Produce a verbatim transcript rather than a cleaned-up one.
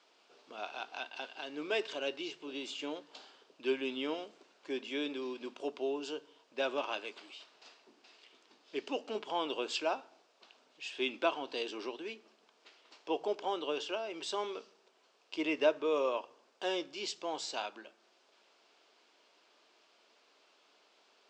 à, à, à nous mettre à la disposition de l'union que Dieu nous, nous propose d'avoir avec lui. Mais pour comprendre cela, je fais une parenthèse aujourd'hui, pour comprendre cela, il me semble qu'il est d'abord indispensable